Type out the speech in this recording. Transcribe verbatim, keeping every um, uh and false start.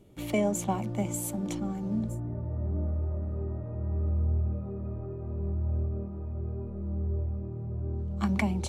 It feels like this sometimes. I'm going to